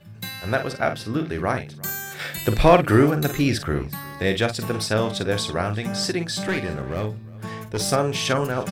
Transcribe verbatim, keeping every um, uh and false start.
And that was absolutely right. The pod grew and the peas grew. They adjusted themselves to their surroundings, sitting straight in a row. The sun shone out